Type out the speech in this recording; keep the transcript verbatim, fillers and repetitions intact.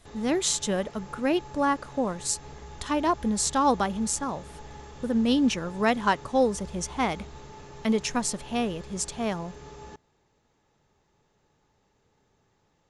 There stood a great black horse, tied up in a stall by himself, with a manger of red-hot coals at his head, and a truss of hay at his tail.